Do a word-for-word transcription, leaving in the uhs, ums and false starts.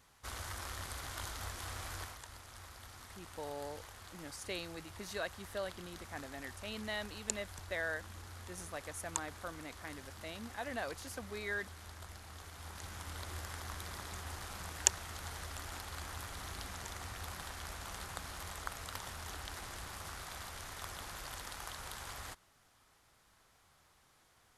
people, you know, staying with you because you like you feel like you need to kind of entertain them, even if they're this is like a semi-permanent kind of a thing. I don't know. It's just a weird.